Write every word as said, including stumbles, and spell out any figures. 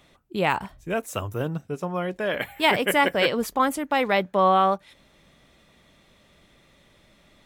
Yeah. See, that's something. That's something right there. Yeah, exactly. It was sponsored by Red Bull.